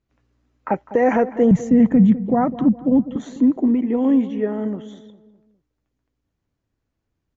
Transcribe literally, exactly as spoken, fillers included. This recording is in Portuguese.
A Terra tem cerca de quatro ponto cinco milhões de anos.